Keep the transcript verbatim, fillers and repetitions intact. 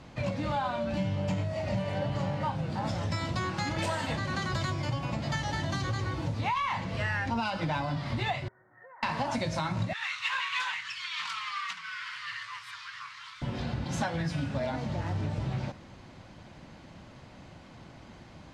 Yeah. How about I do that one? Do it. Yeah, that's a good song. Just have an instrument play on.